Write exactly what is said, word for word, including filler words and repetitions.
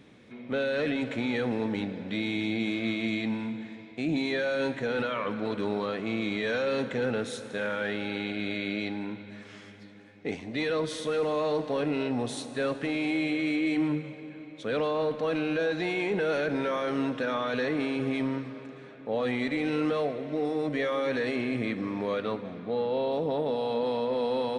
مالك يوم الدين إياك نعبد وإياك نستعين اهدنا الصراط المستقيم صراط الذين أنعمت عليهم غير المغضوب عليهم ولا الضالين